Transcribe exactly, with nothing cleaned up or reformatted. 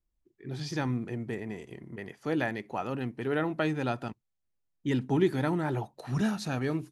no sé si era en, en Vene- en Venezuela, en Ecuador, en Perú, era un país de LATAM. Y el público era una locura, o sea, había un